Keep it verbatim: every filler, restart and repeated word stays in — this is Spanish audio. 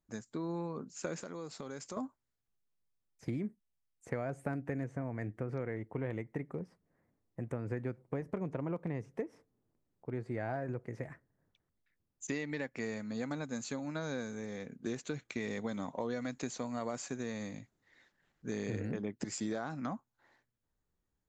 ¿Tú sabes algo sobre esto? Sí, sé bastante en este momento sobre vehículos eléctricos. Entonces, yo puedes preguntarme lo que necesites, curiosidades, lo que sea. Sí, mira que me llama la atención. Una de, de- de esto es que, bueno, obviamente son a base de, de Ujú. electricidad, ¿no?